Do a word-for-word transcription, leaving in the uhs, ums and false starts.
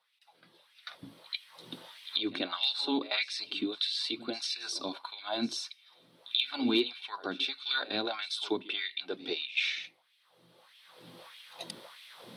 You can also execute sequences of commands, even waiting for particular elements to appear in the page.